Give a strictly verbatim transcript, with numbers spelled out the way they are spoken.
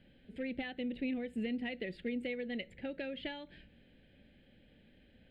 Three path in between horses in tight. Their screensaver, then it's Coco Shell.